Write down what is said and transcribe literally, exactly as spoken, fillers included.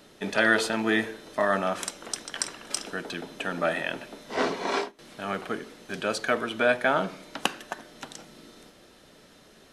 entire assembly far enough for it to turn by hand. Now I put the dust covers back on.